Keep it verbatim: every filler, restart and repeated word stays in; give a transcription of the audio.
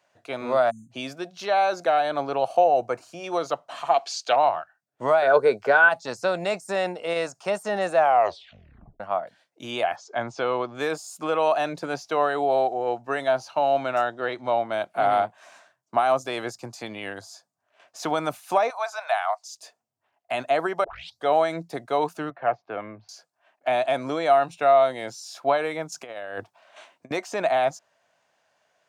and right. he's the jazz guy in a little hole, but he was a pop star. Right, okay, gotcha. So Nixon is kissing his ass hard. Yes, and so this little end to the story will, will bring us home in our great moment. Mm-hmm. Uh, Miles Davis continues. So when the flight was announced and everybody's going to go through customs and, and Louis Armstrong is sweating and scared, Nixon asked,